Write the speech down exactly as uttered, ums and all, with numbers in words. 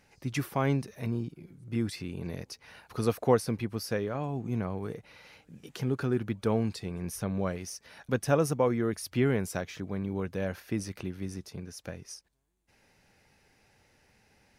Did you find any beauty in it? Because, of course, some people say, oh, you know, it, it can look a little bit daunting in some ways. But tell us about your experience, actually, when you were there physically visiting the space.